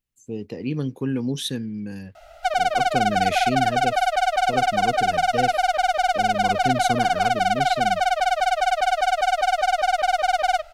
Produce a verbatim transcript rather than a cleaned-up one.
في تقريبًا كل موسم آآ أكتر من عشرين هدف، تلات مرات الهداف، آآ مرتين صانع ألعاب الموسم.